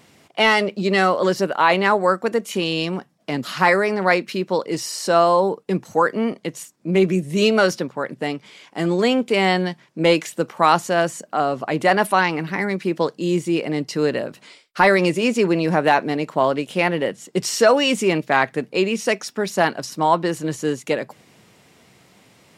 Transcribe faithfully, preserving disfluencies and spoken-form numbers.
And, you know, Elizabeth, I now work with a team, and hiring the right people is so important. It's maybe the most important thing. And LinkedIn makes the process of identifying and hiring people easy and intuitive. Hiring is easy when you have that many quality candidates. It's so easy, in fact, that eighty-six percent of small businesses get a